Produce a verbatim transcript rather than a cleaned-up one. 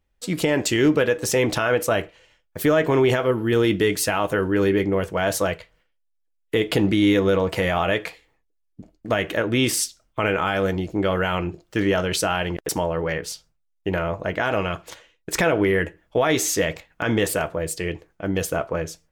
You can too, but at the same time, it's like, I feel like when we have a really big South or a really big Northwest, like it can be a little chaotic. Like at least on an island, you can go around to the other side and get smaller waves, you know, like, I don't know. It's kind of weird. Hawaii's sick. I miss that place, dude. I miss that place.